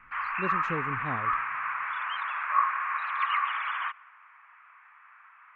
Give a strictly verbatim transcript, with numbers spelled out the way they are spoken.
Little children hide.